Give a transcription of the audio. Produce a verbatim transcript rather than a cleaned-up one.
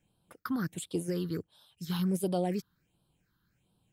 к матушке заявил. Я ему задала весь